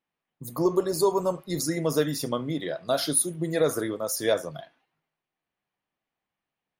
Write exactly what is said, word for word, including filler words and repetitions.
В глобализованном и взаимозависимом мире наши судьбы неразрывно связаны.